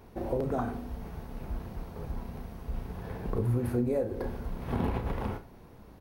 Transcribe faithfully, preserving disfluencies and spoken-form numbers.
all the time. But if we forget it,